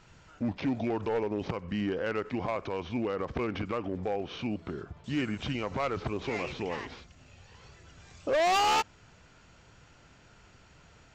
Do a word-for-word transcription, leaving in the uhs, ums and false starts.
O que o Gordola não sabia era que o Rato Azul era fã de Dragon Ball Super. E ele tinha várias transformações.